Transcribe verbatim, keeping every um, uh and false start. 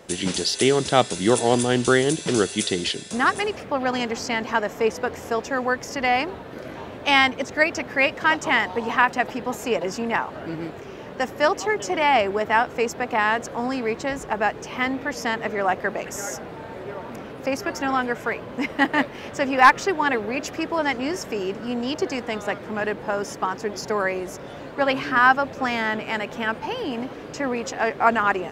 You to stay on top of your online brand and reputation. Not many people really understand how the Facebook filter works today, and it's great to create content, but you have to have people see it, as you know. Mm-hmm. The filter today without Facebook ads only reaches about ten percent of your liker base. Facebook's no longer free. So if you actually want to reach people in that news feed, you need to do things like promoted posts, sponsored stories, really have a plan and a campaign to reach a, an audience.